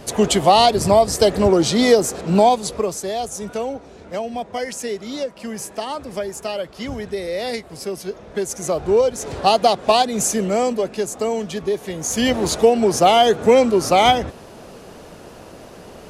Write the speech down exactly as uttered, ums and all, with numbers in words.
cultivares, novas tecnologias, novos processos. Então, é uma parceria que o Estado vai estar aqui, o I D R, com seus pesquisadores, a ADAPAR ensinando a questão de defensivos, como usar, quando usar.